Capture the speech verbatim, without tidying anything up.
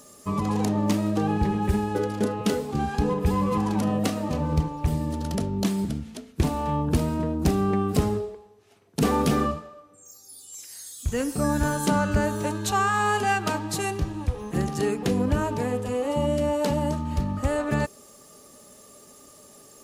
ድንቁን አሳለፈች ዓለማችን እጅጉን አገጠ